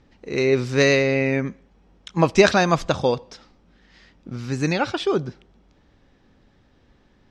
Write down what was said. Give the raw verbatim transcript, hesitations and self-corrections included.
ומבטיח להם הבטחות, וזה נראה חשוד.